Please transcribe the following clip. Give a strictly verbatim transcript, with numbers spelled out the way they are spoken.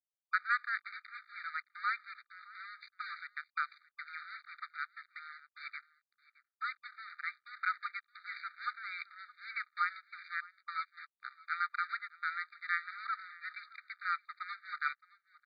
Однако рекрутировать лагерь не уничтожит оставшихся в Европе по процессу недели. Лагерные в России проходят ежегодные недели памяти жертв Холокоста. Она проводится на федеральном уровне с две тысячи пятнадцатого года.